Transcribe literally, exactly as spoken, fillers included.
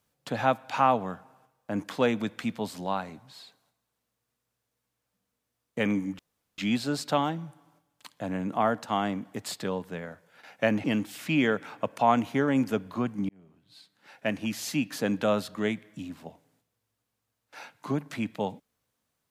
to have power and play with people's lives. In Jesus' time and in our time, it's still there. And in fear, upon hearing the good news, and he seeks and does great evil. Good people